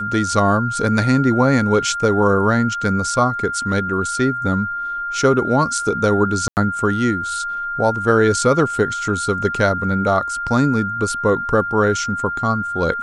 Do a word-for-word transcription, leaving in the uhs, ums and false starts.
These arms and the handy way in which they were arranged in the sockets made to receive them showed at once that they were designed for use, while the various other fixtures of the cabin and docks plainly bespoke preparation for conflict.